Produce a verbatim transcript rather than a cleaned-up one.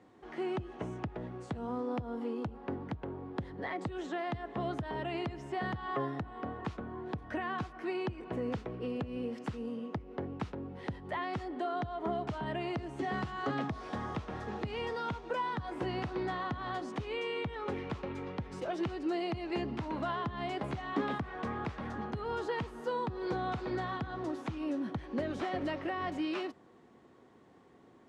Чоловік на чуже позарився, крав квіти і втік, та й недовго парився. Він образив наш дім, що ж людьми відбувається. Дуже сумно нам усім, невже для крадіїв